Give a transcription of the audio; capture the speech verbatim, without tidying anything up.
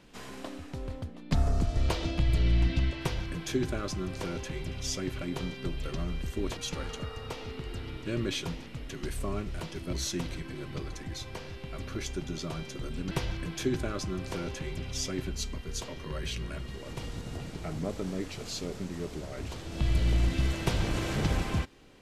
In two thousand thirteen, Safe Haven built their own Fortistrator. Their mission to refine and develop seakeeping abilities and push the design to the limit. In two thousand thirteen, savings of its operational envelope, and Mother Nature certainly obliged.